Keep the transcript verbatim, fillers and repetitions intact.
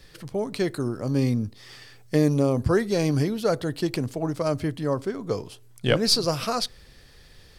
The point kicker, I mean, in uh, pregame, he was out there kicking forty-five, fifty-yard field goals. Yep. And this is a high school.